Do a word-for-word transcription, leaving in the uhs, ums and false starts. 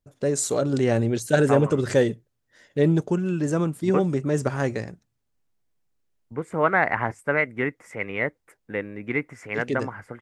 تلاقي السؤال يعني مش سهل زي ما انت طبعا. متخيل، لان كل زمن بص فيهم بيتميز بحاجه يعني. بص هو انا هستبعد جيل التسعينيات، لان جيل التسعينات ده كده ما حصلش